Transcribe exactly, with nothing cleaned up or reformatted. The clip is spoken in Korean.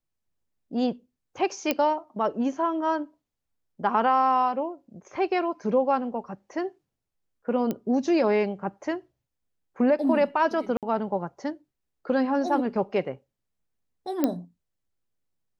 이 택시가 막 이상한 나라로 세계로 들어가는 것 같은 그런 우주 여행 같은 어머, 블랙홀에 빠져 네. 들어가는 것 같은 그런 현상을 어머, 겪게 돼. 어머.